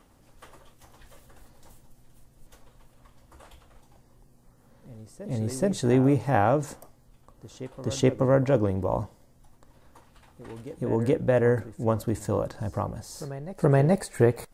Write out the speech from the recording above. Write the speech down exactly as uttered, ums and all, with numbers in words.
And essentially, and essentially we have, we have the shape of, the our, shape juggling of our juggling ball. It will get better, it will get better once we fill it, I promise. For my next, For my next trick,